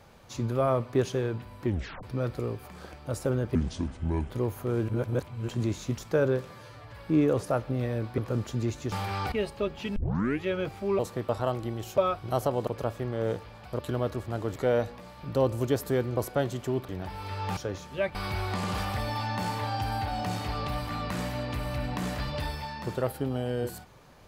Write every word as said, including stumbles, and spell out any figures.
Ci dwa pierwsze pięćdziesiąt metrów, następne pięćset metrów trzydzieści cztery i ostatnie trzydzieści cztery. Jest to odcinek, jedziemy full polskiej harangi mistrza. Na zawód potrafimy kilometrów na godzinę do dwudziestu jeden rozpędzić łódkę. sześć. Potrafimy